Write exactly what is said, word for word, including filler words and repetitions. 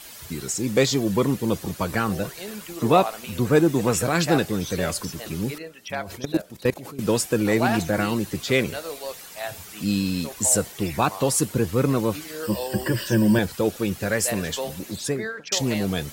и беше обърнато на пропаганда. Това доведе до възраждането на италианското кино. В него потекоха и доста леви либерални течения. И за това то се превърна в такъв феномен, в толкова интересно нещо, от целия момент.